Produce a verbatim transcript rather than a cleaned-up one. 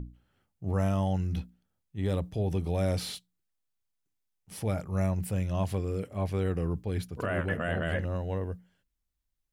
round. You got to pull the glass flat round thing off of the off of there to replace the three right, right, right, right. or whatever.